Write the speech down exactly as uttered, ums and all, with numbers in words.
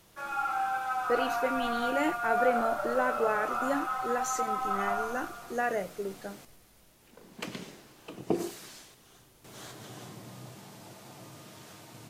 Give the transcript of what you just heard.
Per il femminile avremo la guardia, la sentinella, la recluta.